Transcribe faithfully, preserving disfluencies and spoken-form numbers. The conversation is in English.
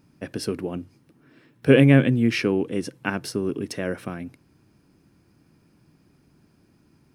Episode one. Putting out a new show is absolutely terrifying.